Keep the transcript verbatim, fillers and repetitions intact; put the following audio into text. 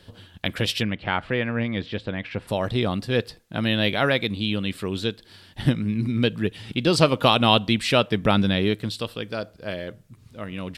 and Christian McCaffrey and everything is just an extra forty onto it. I mean, like, I reckon he only throws it mid. He does have a an odd deep shot, the Brandon Ayuk and stuff like that, uh, or, you know,